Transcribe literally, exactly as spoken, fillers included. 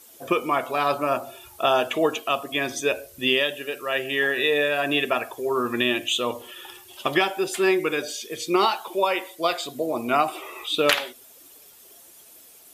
put my plasma uh, torch up against the, the edge of it right here. Yeah, I need about a quarter of an inch. So I've got this thing, but it's it's not quite flexible enough. So